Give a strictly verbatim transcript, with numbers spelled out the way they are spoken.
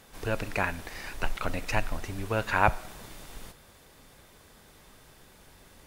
เพื่อเป็นการตัดคอนเนคชันของ TeamViewer ครับ